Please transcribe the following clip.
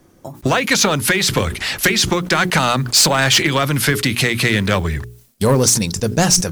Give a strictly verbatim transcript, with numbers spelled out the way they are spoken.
Like us on Facebook, facebook dot com slash eleven fifty K K N W. You're listening to the best of